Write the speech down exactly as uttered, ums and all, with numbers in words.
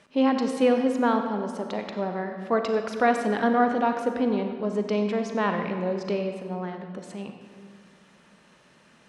He had to seal his mouth on the subject, however, for to express an unorthodox opinion was a dangerous matter in those days in the land of the saint.